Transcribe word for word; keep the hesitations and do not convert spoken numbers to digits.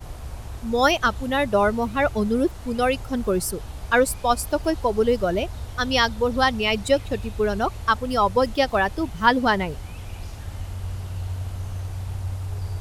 মই আপোনাৰ দৰমহাৰ অনুৰোধ পুনৰীক্ষণ কৰিছো আৰু স্পষ্টকৈ ক'বলৈ গ'লে আমি আগবঢ়োৱা ন্যায্য ক্ষতিপূৰণক আপুনি অৱজ্ঞা কৰাটো ভাল হোৱা নাই।